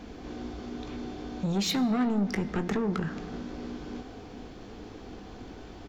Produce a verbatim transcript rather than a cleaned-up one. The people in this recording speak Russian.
Еще маленькая подруга.